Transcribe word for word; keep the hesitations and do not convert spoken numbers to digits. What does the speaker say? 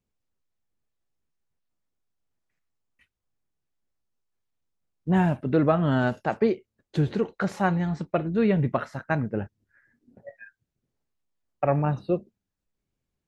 Nah, betul banget. Tapi justru kesan yang seperti itu yang dipaksakan gitu lah. Termasuk